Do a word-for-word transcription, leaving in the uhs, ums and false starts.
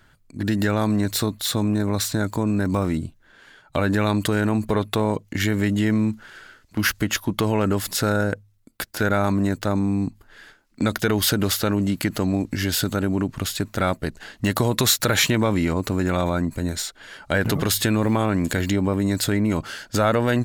kdy dělám něco, co mě vlastně jako nebaví. Ale dělám to jenom proto, že vidím tu špičku toho ledovce, která mě tam, na kterou se dostanu díky tomu, že se tady budu prostě trápit. Někoho to strašně baví, jo, to vydělávání peněz. A je to jo. prostě normální, každý baví něco jiného. Zároveň